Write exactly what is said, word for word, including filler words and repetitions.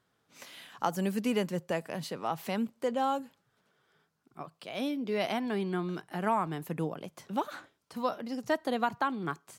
Alltså nu för tiden tvättar jag kanske var femte dag. Okej, okay, du är ännu inom ramen för dåligt. Va? Du ska tvätta det vartannat